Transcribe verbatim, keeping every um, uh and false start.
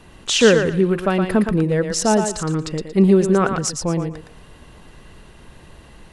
sure that he would find company there besides Tommy Tit, and he was not disappointed.